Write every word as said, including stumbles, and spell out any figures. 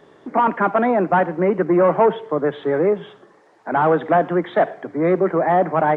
DuPont Company invited me to be your host for this series, and I was glad to accept to be able to add what I